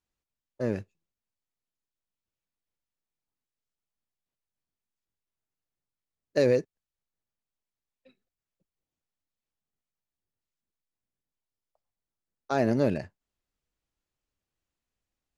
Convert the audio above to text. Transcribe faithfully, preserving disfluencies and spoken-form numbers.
Evet. Evet. Aynen öyle.